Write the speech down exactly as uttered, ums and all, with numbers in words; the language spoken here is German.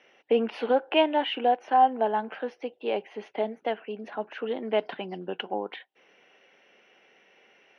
Wegen zurückgehender Schülerzahlen war langfristig die Existenz der Friedenshauptschule in Wettringen bedroht.